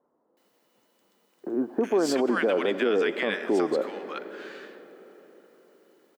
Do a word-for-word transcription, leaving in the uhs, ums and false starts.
It's super into what he does. What he does. I, I get it. Cool, it sounds but cool, but